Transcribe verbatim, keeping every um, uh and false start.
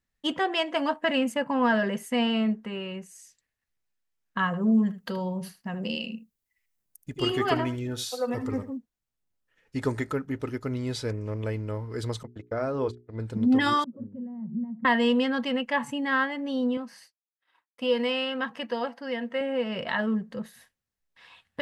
Y también tengo experiencia con adolescentes, adultos también. ¿Y por Y qué con bueno, por lo niños? Ah, menos perdón. eso. ¿Y con qué con- y por qué con niños en online no? ¿Es más complicado o simplemente no te No, gusta? porque la, la academia no tiene casi nada de niños, tiene más que todo estudiantes eh, adultos.